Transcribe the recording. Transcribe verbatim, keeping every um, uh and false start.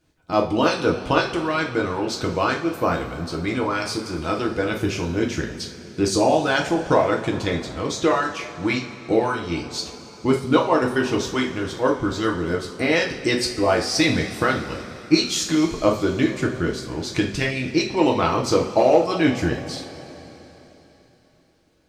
A blend of plant-derived minerals combined with vitamins, amino acids, and other beneficial nutrients. This all-natural product contains no starch, wheat, or yeast, with no artificial sweeteners or preservatives, and it's glycemic friendly. Each scoop of the NutriCrystals contain equal amounts of all the nutrients.